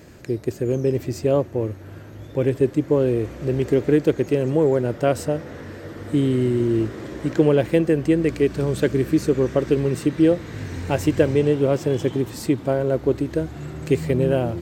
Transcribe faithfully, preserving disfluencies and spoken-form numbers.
que, que se ven beneficiados por, por este tipo de, de microcréditos que tienen muy buena tasa y, y como la gente entiende que esto es un sacrificio por parte del municipio, así también ellos hacen el sacrificio y pagan la cuotita que genera